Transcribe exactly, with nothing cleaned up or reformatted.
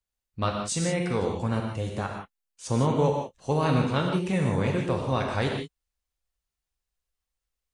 マッチメイクを行っていた。その後、フォアの管理権を得るとフォア開